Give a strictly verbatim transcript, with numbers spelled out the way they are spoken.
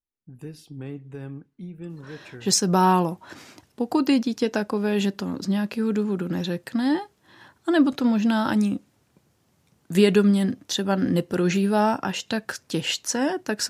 Že se bálo. Pokud je dítě takové, že to z nějakého důvodu neřekne, anebo to možná ani vědomě třeba neprožívá až tak těžce, tak